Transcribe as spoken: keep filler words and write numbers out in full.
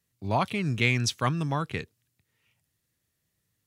Lock in gains from the market.